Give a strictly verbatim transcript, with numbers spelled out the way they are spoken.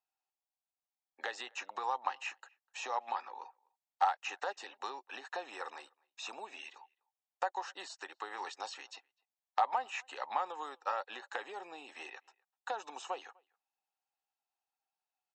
Газетчик был обманщик, все обманывал, а читатель был легковерный, всему верил. Так уж истори повелось на свете. Обманщики обманывают, а легковерные верят. Каждому свое.